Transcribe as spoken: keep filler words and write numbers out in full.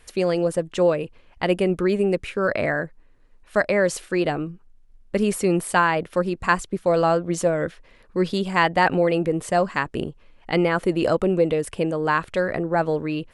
feeling was of joy at again breathing the pure air, for air is freedom. But he soon sighed, for he passed before La Reserve, where he had that morning been so happy, and now through the open windows came the laughter and revelry